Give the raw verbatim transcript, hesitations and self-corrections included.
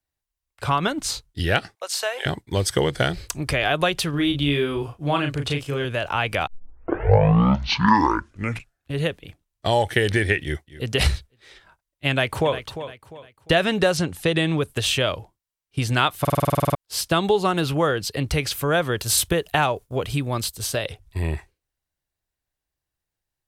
comments? Yeah. Let's say? Yeah, let's go with that. Okay, I'd like to read you one in particular that I got. It hit me. Oh, okay, it did hit you. It did. And I quote, and I quote, and I quote, Devin doesn't fit in with the show. He's not f- stumbles on his words and takes forever to spit out what he wants to say. Mm.